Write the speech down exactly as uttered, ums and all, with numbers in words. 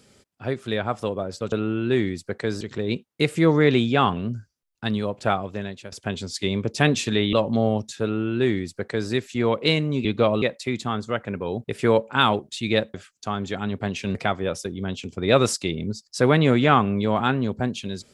hopefully I have thought about this, to lose, because if you're really young and you opt out of the N H S pension scheme, potentially a lot more to lose, because if you're in, you've got to get two times reckonable. If you're out, you get times your annual pension, caveats that you mentioned for the other schemes. So when you're young, your annual pension is